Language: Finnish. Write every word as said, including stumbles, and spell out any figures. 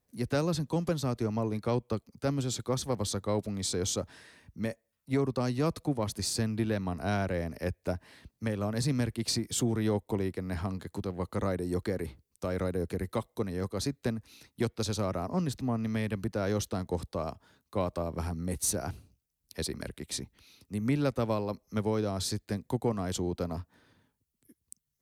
Ja tällaisen kompensaatiomallin kautta tämmöisessä kasvavassa kaupungissa, jossa me joudutaan jatkuvasti sen dilemman ääreen, että meillä on esimerkiksi suuri joukkoliikennehanke, kuten vaikka Raide Jokeri tai Raide Jokeri kakkonen, joka sitten, jotta se saadaan onnistumaan, niin meidän pitää jostain kohtaa kaataa vähän metsää esimerkiksi. Niin millä tavalla me voidaan sitten kokonaisuutena